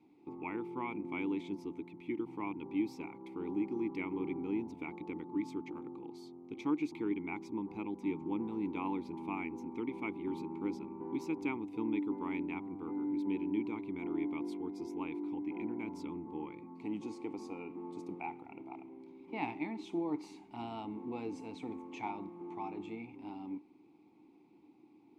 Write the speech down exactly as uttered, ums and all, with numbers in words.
with wire fraud and violations of the Computer Fraud and Abuse Act for illegally downloading millions of academic research articles. The charges carried a maximum penalty of one million dollars in fines and thirty-five years in prison. We sat down with filmmaker Brian Knappenberger, who's made a new documentary about Swartz's life called The Internet's Own Boy. Can you just give us a just a background about him? Yeah, Aaron Swartz um, was a sort of child prodigy. Um,